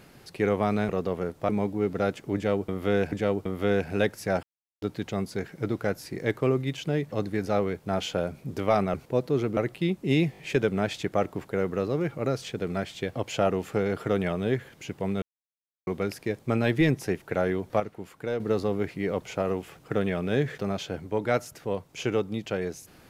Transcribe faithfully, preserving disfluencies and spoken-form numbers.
skierowane rodowe mogły brać udział w, udział w lekcjach dotyczących edukacji ekologicznej. Odwiedzały nasze dwa na po to, żeby parki i siedemnaście parków krajobrazowych oraz siedemnaście obszarów chronionych. Przypomnę, że lubelskie ma najwięcej w kraju parków krajobrazowych i obszarów chronionych. To nasze bogactwo przyrodnicze jest